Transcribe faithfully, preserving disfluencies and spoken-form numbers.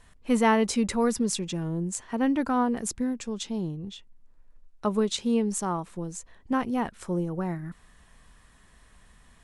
His attitude towards Mister Jones had undergone a spiritual change, of which he himself was not yet fully aware.